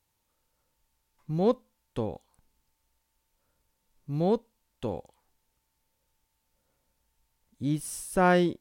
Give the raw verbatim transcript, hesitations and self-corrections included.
もっともっと一切